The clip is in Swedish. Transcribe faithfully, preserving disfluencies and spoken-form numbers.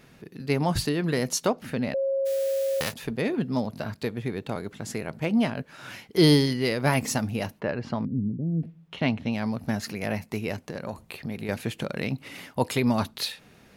Det måste ju bli ett stopp för det. Ett förbud mot att överhuvudtaget placera pengar i verksamheter som kränkningar mot mänskliga rättigheter och miljöförstöring och klimat